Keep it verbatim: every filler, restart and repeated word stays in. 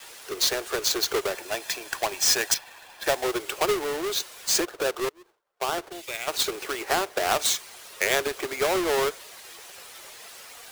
in San Francisco back in nineteen twenty-six. It's got more than twenty rooms, six bedrooms, five full baths, and three half baths, and it can be all yours.